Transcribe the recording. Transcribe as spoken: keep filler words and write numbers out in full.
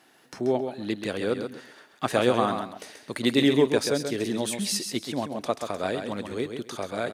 pour les périodes inférieures à un an. Donc il est délivré aux personnes qui résident en Suisse et qui ont un contrat de travail dont la durée de travail